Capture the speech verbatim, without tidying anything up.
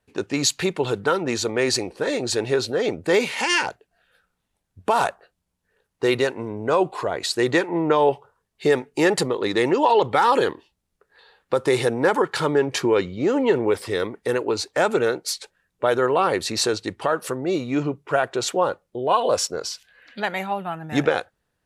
that these people had done these amazing things in his name. They had, but they didn't know Christ. They didn't know him intimately. They knew all about him, but they had never come into a union with him, and it was evidenced by their lives. He says, depart from me, you who practice what? Lawlessness. Let me hold on a minute. You bet.